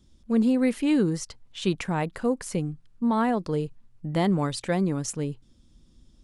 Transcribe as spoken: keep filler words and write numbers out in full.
When he refused, she tried coaxing, mildly, then more strenuously.